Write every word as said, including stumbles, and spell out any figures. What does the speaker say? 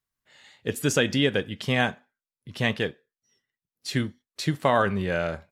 it's this idea that you can't you can't get too too far in the uh,